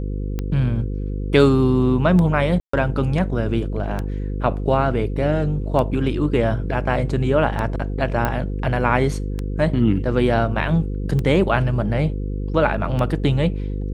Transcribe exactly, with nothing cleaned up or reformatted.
Ừm, trừ mấy hôm nay á, tôi đang cân nhắc về việc là học qua về cái khoa học dữ liệu kìa, data engineer là data, data analyst ấy. Ừ. Tại vì uh, mảng kinh tế của anh em mình ấy với lại mảng marketing ấy